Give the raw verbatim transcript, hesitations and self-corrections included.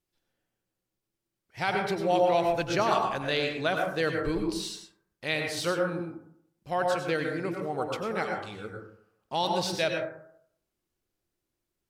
having to walk off the job, and they left their boots and certain parts of their uniform or turnout gear on the step